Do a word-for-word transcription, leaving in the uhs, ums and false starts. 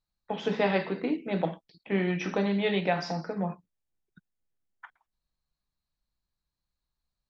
pour se faire écouter. Mais bon, tu, tu connais mieux les garçons que moi.